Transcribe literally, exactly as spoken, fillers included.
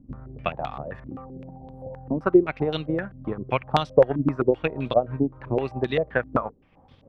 bei der AfD. Außerdem erklären wir hier im Podcast, warum diese Woche in Brandenburg tausende Lehrkräfte auf